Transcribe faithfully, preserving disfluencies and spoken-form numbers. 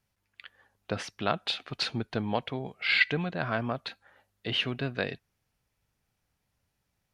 Das Blatt wird mit dem Motto „Stimme der Heimat, Echo der Welt.